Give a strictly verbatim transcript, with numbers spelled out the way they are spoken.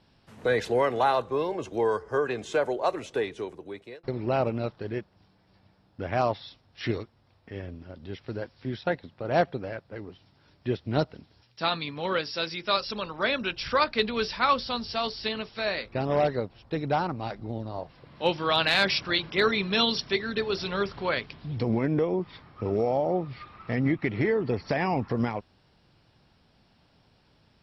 Thanks, Lauren. Loud booms were heard in several other states over the weekend. It was loud enough that it, the house shook, and uh, just for that few seconds. But after that, there was just nothing. Tommy Morris says he thought someone rammed a truck into his house on South Santa Fe. Kind of like a stick of dynamite going off. Over on Ash Street, Gary Mills figured it was an earthquake. The windows, the walls, and you could hear the sound from out.